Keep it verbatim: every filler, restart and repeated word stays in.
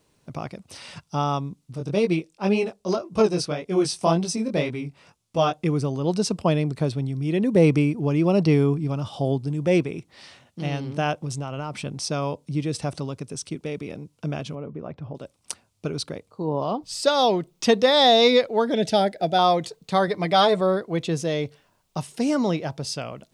my pocket. Um, but the baby, I mean, put it this way. It was fun to see the baby, but it was a little disappointing because when you meet a new baby, what do you want to do? You want to hold the new baby. Mm-hmm. And that was not an option. So you just have to look at this cute baby and imagine what it would be like to hold it. But it was great. Cool. So today we're going to talk about Target MacGyver, which is a, a family episode.